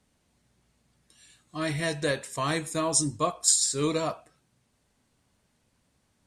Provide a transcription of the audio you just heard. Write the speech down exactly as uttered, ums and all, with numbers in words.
I had that five thousand bucks sewed up.